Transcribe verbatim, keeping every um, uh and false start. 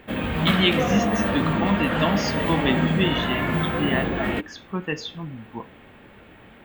Il existe de grandes et denses forêts fuégiennes idéales à l'exploitation du bois.